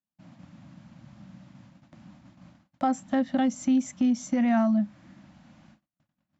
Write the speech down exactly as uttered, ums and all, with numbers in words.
поставь российские сериалы